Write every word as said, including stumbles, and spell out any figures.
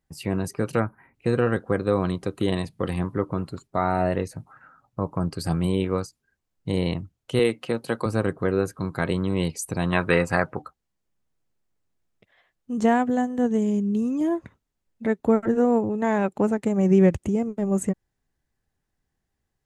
mencionas, ¿qué otro, qué otro recuerdo bonito tienes? Por ejemplo, con tus padres o, o con tus amigos. Eh, ¿qué, qué otra cosa recuerdas con cariño y extrañas de esa época? Ya hablando de niña, recuerdo una cosa que me divertía, me emocionaba